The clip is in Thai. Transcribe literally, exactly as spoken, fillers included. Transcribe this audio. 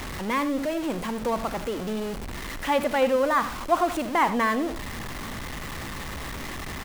แม่นี้ก็ยังเห็นทำตัวปกติดีใครจะไปรู้ล่ะว่าเขาคิดแบบนั้น